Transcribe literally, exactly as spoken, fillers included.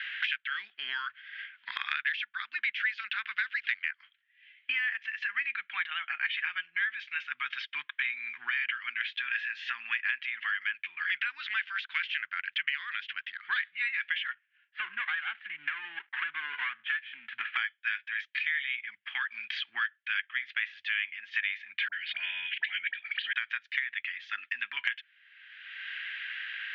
push it through, or uh, there should probably be trees on top of everything now. Yeah, it's, it's a really good point. I, I actually have a nervousness about this book being read or understood as in some way anti-environmental. Or... I mean, that was my first question about it, to be honest with you. Right, yeah, yeah, for sure. So, no, I have absolutely no quibble or objection to the fact that there's clearly important work that Greenspace is doing in cities in terms of climate collapse. That, that's clearly the case. And in the book, it